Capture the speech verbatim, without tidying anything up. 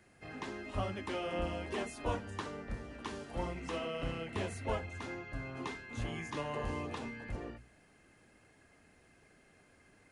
Hanukkah, guess what? Kwanzaa, guess what? Cheese log.